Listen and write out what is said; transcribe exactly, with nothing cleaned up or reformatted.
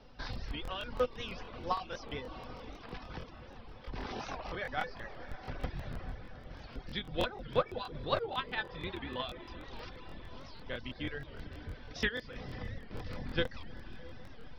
The unreleased lava skin. Oh yeah, guys. Dude, what what do I what do I have to do to be loved? Gotta be cuter. Seriously. Dude.